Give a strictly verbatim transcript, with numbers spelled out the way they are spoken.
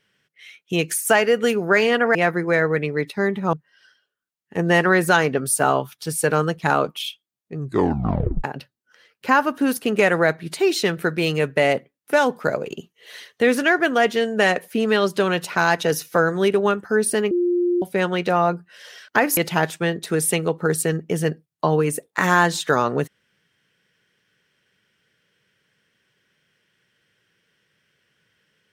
He excitedly ran around everywhere when he returned home and then resigned himself to sit on the couch and go mad. Cavapoos can get a reputation for being a bit Velcro-y. There's an urban legend that females don't attach as firmly to one person in a family dog. I've seen attachment to a single person isn't always as strong with